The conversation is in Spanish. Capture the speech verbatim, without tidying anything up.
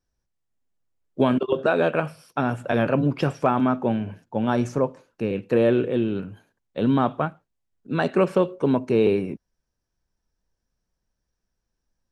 Cuando Dota agarra, a- agarra mucha fama con, con iFrog, que él crea el, el- el mapa, Microsoft como que